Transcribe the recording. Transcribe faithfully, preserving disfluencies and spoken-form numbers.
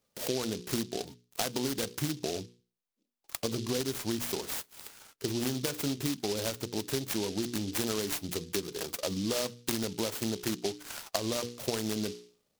pouring in people. I believe that people are the greatest resource. Because when you invest in people, it has the potential of reaping generations of dividends. I love being a blessing to people. I love pouring into